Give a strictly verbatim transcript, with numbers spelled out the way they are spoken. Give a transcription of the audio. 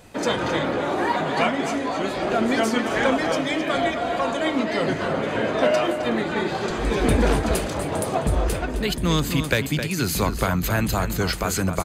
Damit Sie, damit Sie, damit Sie nicht mal verdrängen können. Das trifft nämlich nicht. Nicht nur Feedback wie dieses sorgt beim Fantag für Spaß in der Bar.